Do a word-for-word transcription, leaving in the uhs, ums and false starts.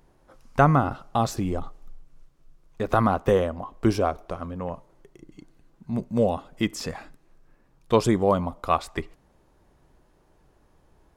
Tämä asia ja tämä teema pysäyttää minua, mua itseä tosi voimakkaasti.